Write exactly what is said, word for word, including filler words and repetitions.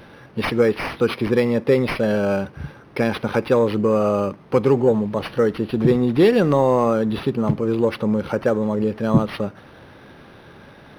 если говорить с точки зрения тенниса, конечно, хотелось бы по-другому построить эти две недели, но действительно нам повезло, что мы хотя бы могли тренироваться